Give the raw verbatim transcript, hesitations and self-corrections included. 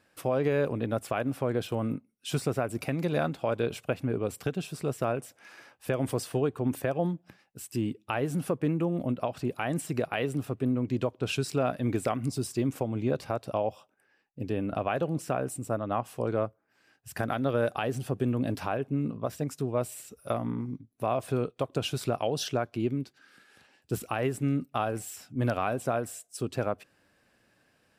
Folge und in der zweiten Folge schon Schüsslersalze kennengelernt. Heute sprechen wir über das dritte Schüsslersalz. Ferrum phosphoricum ferrum ist die Eisenverbindung und auch die einzige Eisenverbindung, die Doktor Schüssler im gesamten System formuliert hat, auch in den Erweiterungssalzen seiner Nachfolger. Es ist keine andere Eisenverbindung enthalten. Was denkst du, was ähm, war für Doktor Schüssler ausschlaggebend, das Eisen als Mineralsalz zu therapieren?